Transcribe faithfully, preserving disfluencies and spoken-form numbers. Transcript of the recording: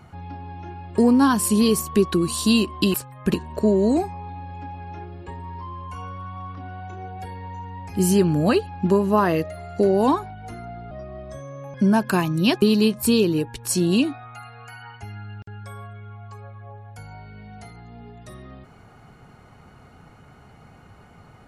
У нас есть петухи из прику. Зимой бывает хо. Наконец прилетели пти.